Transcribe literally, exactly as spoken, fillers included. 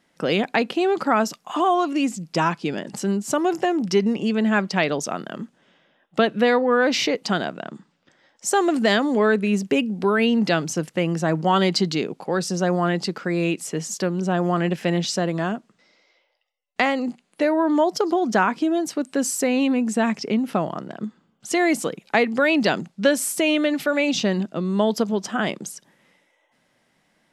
I came across all of these documents, and some of them didn't even have titles on them. But there were a shit ton of them. Some of them were these big brain dumps of things I wanted to do, courses I wanted to create, systems I wanted to finish setting up. And there were multiple documents with the same exact info on them. Seriously, I'd brain dumped the same information multiple times.